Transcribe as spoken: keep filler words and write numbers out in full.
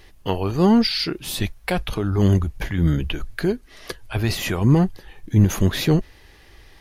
En revanche, ces quatre longues plumes de queue avaient sûrement une fonction.